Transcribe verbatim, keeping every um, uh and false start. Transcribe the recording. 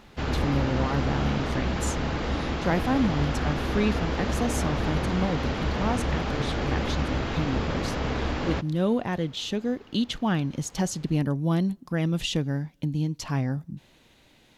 from the Loire Valley in France. Dry farm wines are free from excess sulfites and mold that can cause adverse reactions like hangovers. With no added sugar, each wine is tested to be under one gram of sugar in the entire